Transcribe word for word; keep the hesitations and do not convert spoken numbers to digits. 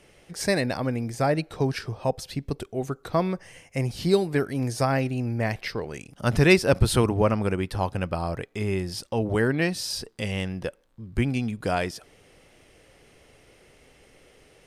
And I'm an anxiety coach who helps people to overcome and heal their anxiety naturally. On today's episode, what I'm going to be talking about is awareness and bringing you guys